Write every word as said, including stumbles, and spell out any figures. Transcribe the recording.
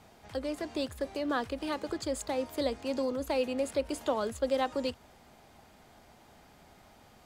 और गाइस आप देख सकते हैं मार्केट यहाँ पे कुछ इस टाइप से लगती है, दोनों साइड इन्हें इस टाइप के स्टॉल्स वगैरह आपको देख